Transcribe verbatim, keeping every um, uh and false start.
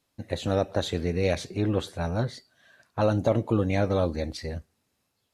És una adaptació d'idees il·lustrades a l'entorn colonial de l'Audiència.